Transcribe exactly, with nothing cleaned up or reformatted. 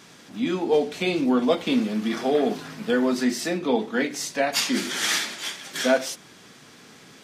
You, O king, were looking, and behold, there was a single great statue. That's